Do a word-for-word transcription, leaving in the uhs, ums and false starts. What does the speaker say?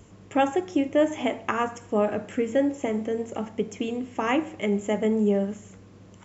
prosecutors had asked for a prison sentence of between five and seven years